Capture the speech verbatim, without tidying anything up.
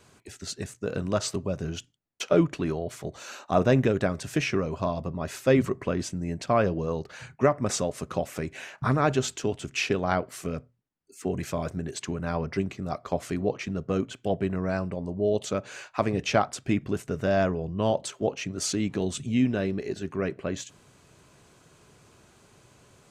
if this, if the, unless the weather's totally awful, I'll then go down to Fisher Harbour, my favourite place in the entire world, grab myself a coffee, and I just sort of chill out for forty-five minutes to an hour, drinking that coffee, watching the boats bobbing around on the water, having a chat to people if they're there or not, watching the seagulls, you name it, it's a great place to